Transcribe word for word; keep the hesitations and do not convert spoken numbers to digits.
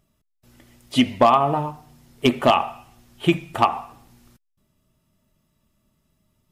Jibala Eka Hika